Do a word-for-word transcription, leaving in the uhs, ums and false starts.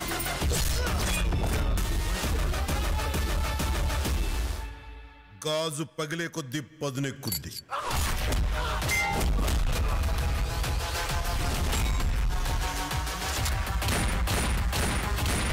గాజు పగిలే కొద్ది పదునే కొద్ది